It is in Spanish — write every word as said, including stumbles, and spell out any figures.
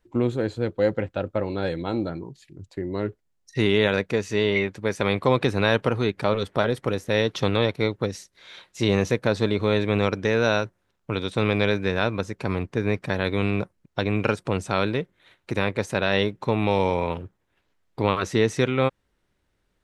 Incluso eso se puede prestar para una demanda, ¿no? Si no estoy mal. Sí, la verdad que sí, pues también como que se van a ver perjudicados los padres por este hecho, ¿no? Ya que pues si en ese caso el hijo es menor de edad, o los dos son menores de edad, básicamente tiene que haber algún, alguien responsable que tenga que estar ahí como, como así decirlo.